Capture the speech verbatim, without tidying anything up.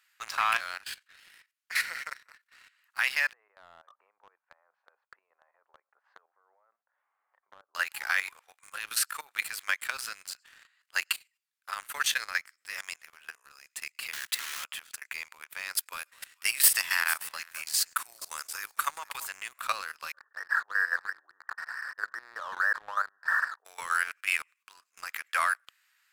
One time, I had a uh, Game Boy Advance S P, and I had like the silver one. But like I, it was cool because my cousins, like, unfortunately, like they, I mean, they didn't really take care too much of their Game Boy Advance, but they used to have like these cool ones. They would come up with a new color, like I swear every week. It'd be a red one, or it'd be a, like a dark